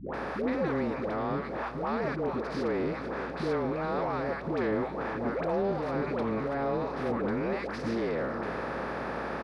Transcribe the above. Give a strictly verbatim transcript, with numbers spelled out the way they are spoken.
Weary dog, I am not free, so now I do what all will be well for the next year.